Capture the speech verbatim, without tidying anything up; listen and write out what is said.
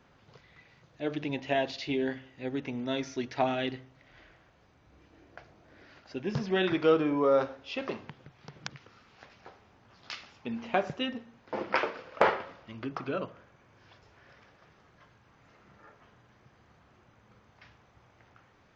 Everything attached here, everything nicely tied. So this is ready to go to uh, shipping. It's been tested and good to go.